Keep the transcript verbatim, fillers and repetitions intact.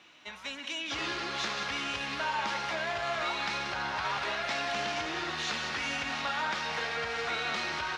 And thinking you should be my girl. I've been thinking you should be my girl.